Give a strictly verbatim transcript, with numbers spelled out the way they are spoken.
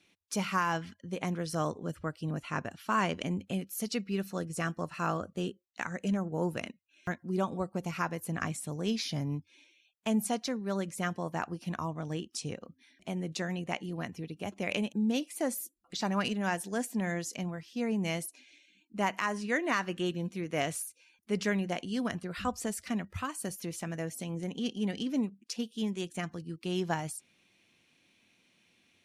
to have the end result with working with Habit five. And, and it's such a beautiful example of how they are interwoven. We don't work with the habits in isolation, and such a real example that we can all relate to, and the journey that you went through to get there. And it makes us, Sean, I want you to know as listeners, and we're hearing this, that as you're navigating through this, the journey that you went through helps us kind of process through some of those things. And, you know, even taking the example you gave us,